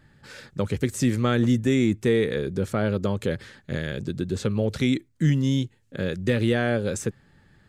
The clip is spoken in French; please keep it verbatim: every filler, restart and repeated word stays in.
Donc, effectivement, l'idée était de faire donc euh, de, de, de se montrer unis euh, derrière cette